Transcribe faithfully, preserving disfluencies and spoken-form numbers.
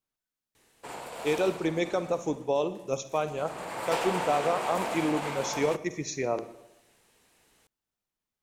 Era el primer camp de futbol d'Espanya que comptava amb il·luminació artificial.